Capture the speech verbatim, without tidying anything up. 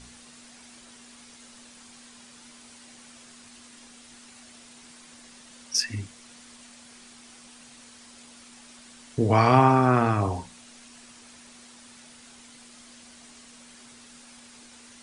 Sí. ¡Guau!